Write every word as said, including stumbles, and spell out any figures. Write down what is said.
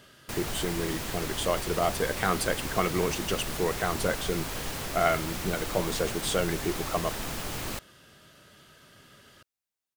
People seem really kind of excited about it. Accountex, we kind of launched it just before Accountex, and um, you know, the conversation with so many people come up